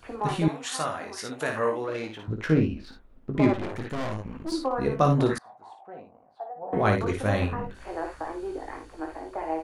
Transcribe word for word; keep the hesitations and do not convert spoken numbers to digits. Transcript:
The huge size and venerable age of the trees, the beauty of the gardens, the abundance of the springs, were widely famed.